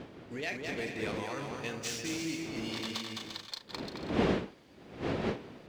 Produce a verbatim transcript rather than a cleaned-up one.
Reactivate the alarm and see the